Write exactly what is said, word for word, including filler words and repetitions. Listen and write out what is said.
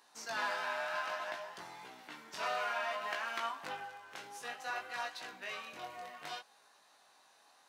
It's alright now, since I've got you, baby.